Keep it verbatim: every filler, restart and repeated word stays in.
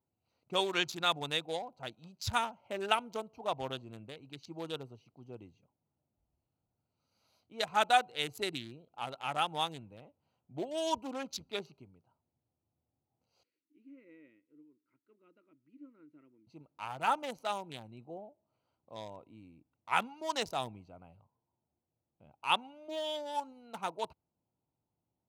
겨울을 지나 보내고 자, 이 차 헬람 전투가 벌어지는데 이게 십오 절에서 십구 절이죠. 이 하닷 에셀이 아람 왕인데 모두를 집결시킵니다. 이게 여러분 가끔 가다가 미련한 사람 보면 지금 아람의 싸움이 아니고 어, 이 암몬의 싸움이잖아요. 암몬하고